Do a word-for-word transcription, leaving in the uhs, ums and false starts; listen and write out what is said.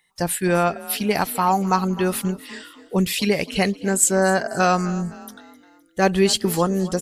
dafür viele Erfahrungen machen dürfen und viele Erkenntnisse ähm, dadurch gewonnen, dass